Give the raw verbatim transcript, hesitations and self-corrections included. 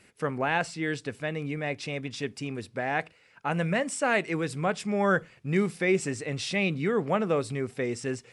from last year's defending U M A C championship team was back. On the men's side, it was much more new faces. And Shane, you're one of those new faces.